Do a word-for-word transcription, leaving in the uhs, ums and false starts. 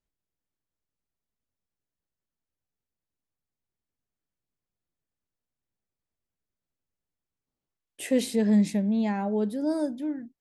确实很神秘啊。我觉得就是